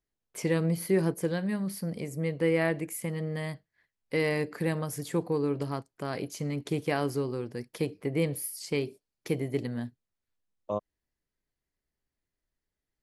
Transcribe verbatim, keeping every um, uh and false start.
Tiramisu'yu hatırlamıyor musun? İzmir'de yerdik seninle. Ee, kreması çok olurdu hatta. İçinin keki az olurdu. Kek dediğim şey kedi dilimi.